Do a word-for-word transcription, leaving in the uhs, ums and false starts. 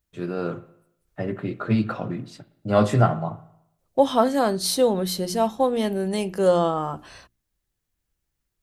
觉得还是可以可以考虑一下。你要去哪儿吗？我好想去我们学校后面的那个